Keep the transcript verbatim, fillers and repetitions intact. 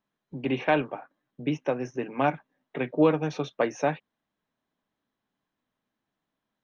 Grijalba, vista desde el mar, recuerda esos paisajes